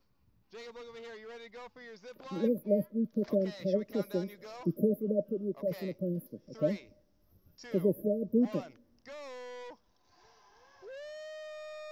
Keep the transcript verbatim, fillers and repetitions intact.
Jacob, look over here. You ready to go for your zip line? Yes, left knee kick on. Okay, should we count down? You go? Be careful about putting your chest in the plastic, okay? Three, two, one, go!